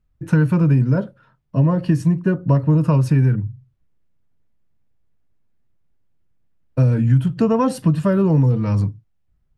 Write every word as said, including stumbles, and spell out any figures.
tarafa da değiller. Ama kesinlikle bakmanı tavsiye ederim. Ee, YouTube'da da var, Spotify'da da olmaları lazım.